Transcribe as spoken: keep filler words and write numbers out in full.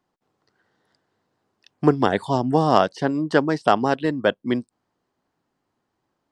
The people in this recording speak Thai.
มันหมายความว่าฉันจะไม่สามารถเล่นแบดมิน